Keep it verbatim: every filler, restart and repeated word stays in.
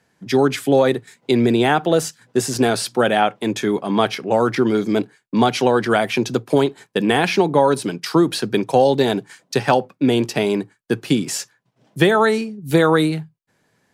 George Floyd in Minneapolis, this is now spread out into a much larger movement, much larger action, to the point that National Guardsmen, troops, have been called in to help maintain the peace. Very, very